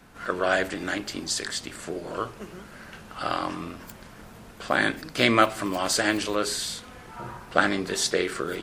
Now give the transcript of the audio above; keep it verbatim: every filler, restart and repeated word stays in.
arrived in nineteen sixty-four. Mm-hmm. Um, plan, came up from Los Angeles, planning to stay for a